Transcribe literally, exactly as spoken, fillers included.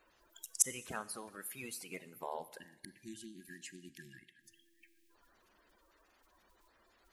City Council refused to get involved, and the proposal eventually died.